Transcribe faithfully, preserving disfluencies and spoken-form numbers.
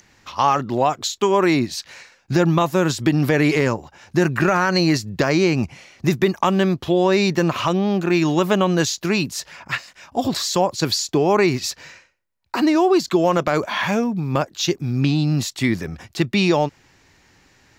Hard luck stories. Their mother's been very ill. Their granny is dying. They've been unemployed and hungry, living on the streets. All sorts of stories. And they always go on about how much it means to them to be on